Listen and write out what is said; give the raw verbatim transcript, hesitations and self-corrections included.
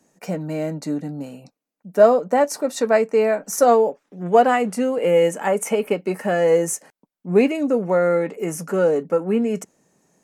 can man do to me? Though that scripture right there. So what I do is I take it because reading the word is good, but we need